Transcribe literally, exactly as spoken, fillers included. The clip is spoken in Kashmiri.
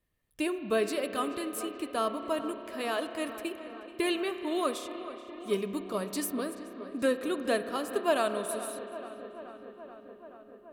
تم بجہ اکاونٹنسی کتابہٕ پرنک خیال کرتھٕے ڈٔلۍ مےٚ ہوش ییٚلہ بہٕ کالجس منٛز دٲخلک درخاست بران اوسس۔